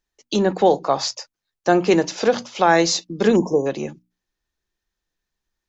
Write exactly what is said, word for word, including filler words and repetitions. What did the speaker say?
yn 'e koelkast, dan kin it fruchtfleis brún kleurje.